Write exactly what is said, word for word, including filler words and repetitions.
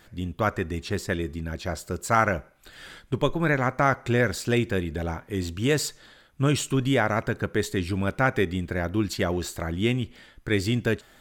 din toate decesele din această țară. După cum relata Claire Slattery de la S B S, noi studii arată că peste jumătate dintre adulții australieni prezintă